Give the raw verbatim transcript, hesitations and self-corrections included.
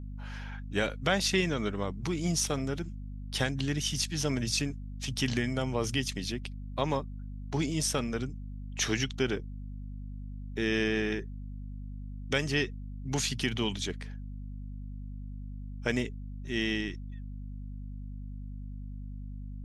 Ya ben şeye inanıyorum abi. Bu insanların kendileri hiçbir zaman için fikirlerinden vazgeçmeyecek. Ama bu insanların çocukları eee, bence bu fikirde olacak. Hani eee,